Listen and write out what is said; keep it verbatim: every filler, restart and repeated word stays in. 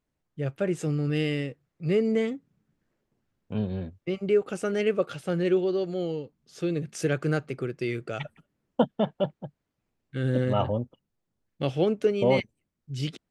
やっぱりそのね、年々、うんうん。年齢を重ねれば重ねるほどもうそういうのが辛くなってくるというか、うん。まあ、ほん、まあ本当にね、そう、時期